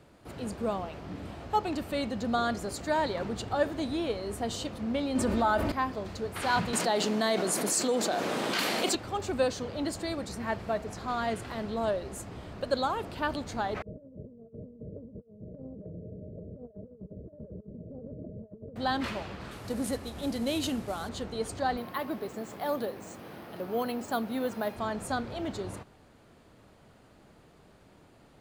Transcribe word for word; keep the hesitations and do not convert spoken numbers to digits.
is growing. Helping to feed the demand is Australia, which over the years has shipped millions of live cattle to its Southeast Asian neighbours for slaughter. It's a controversial industry which has had both its highs and lows. But the live cattle trade Lampung to visit the Indonesian branch of the Australian agribusiness Elders. And a warning, some viewers may find some images